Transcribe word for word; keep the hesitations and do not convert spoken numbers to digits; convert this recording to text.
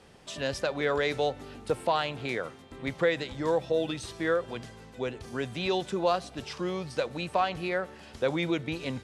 that we are able to find here. We pray that your Holy Spirit would, would reveal to us the truths that we find here, that we would be encouraged